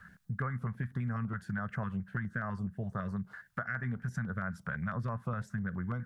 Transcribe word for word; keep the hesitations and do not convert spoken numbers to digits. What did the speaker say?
going from fifteen hundred to now charging three thousand, four thousand, but adding a percent of ad spend. That was our first thing that we went